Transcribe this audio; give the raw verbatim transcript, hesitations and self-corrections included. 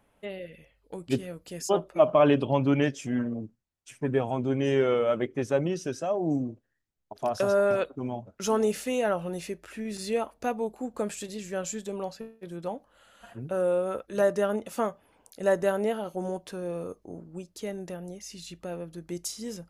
Eh, ok, Mais ok, toi, tu as sympa. parlé de randonnée, tu, tu fais des randonnées euh, avec tes amis, c'est ça? Ou enfin, ça se passe Euh, comment? J'en ai fait, alors j'en ai fait plusieurs, pas beaucoup, comme je te dis, je viens juste de me lancer dedans. Mhm. Euh, la dernière, enfin, la dernière, elle remonte euh, au week-end dernier, si je dis pas de bêtises.